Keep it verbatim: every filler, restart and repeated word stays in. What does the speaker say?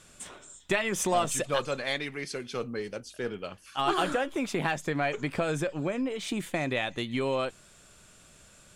Daniel Sloss. You've not done any research on me. That's fair enough. Uh, I don't think she has to, mate, because when she found out that you're